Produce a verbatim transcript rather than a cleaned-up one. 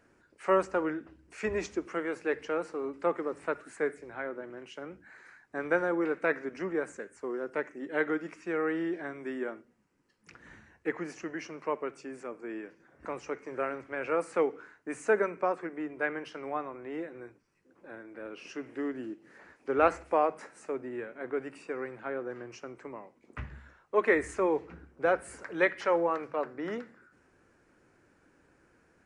First, I will finish the previous lecture, so talk about Fatou sets in higher dimension. And then I will attack the Julia set. So we'll attack the ergodic theory and the uh, equidistribution properties of the construct invariant measures. So the second part will be in dimension one only, and, and uh, should do the, the last part, so the uh, ergodic theory in higher dimension tomorrow. Okay, so that's lecture one, part B.